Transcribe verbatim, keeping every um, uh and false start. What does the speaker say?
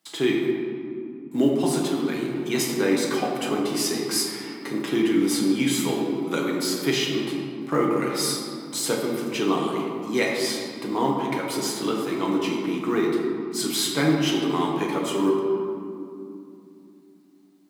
Two, more positively, yesterday's COP twenty-six concluded with some useful, though insufficient, progress. seventh of July, yes, demand pickups are still a thing on the G P grid. Substantial demand pickups were